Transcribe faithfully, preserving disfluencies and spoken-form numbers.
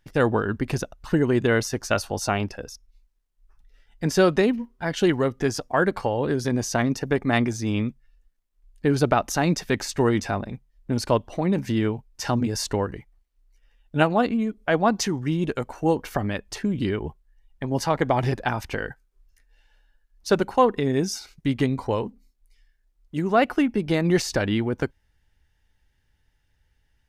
their word because clearly they're a successful scientist. And so they actually wrote this article. It was in a scientific magazine. It was about scientific storytelling. It was called Point of View, Tell Me a Story. And I want you, I want to read a quote from it to you, and we'll talk about it after. So the quote is, begin quote, "You likely began your study with a